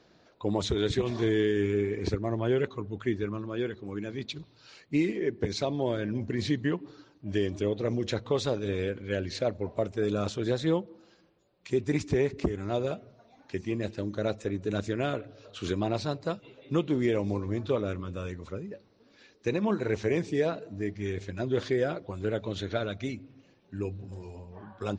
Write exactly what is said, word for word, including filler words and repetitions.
como asociación de hermanos mayores, Corpus Christi, hermanos mayores, como bien has dicho, y pensamos en un principio de, entre otras muchas cosas, de realizar por parte de la asociación. Qué triste es que Granada, que tiene hasta un carácter internacional, su Semana Santa, no tuviera un monumento a la Hermandad de Cofradía. Tenemos referencia de que Fernando Egea, cuando era concejal aquí, lo planteó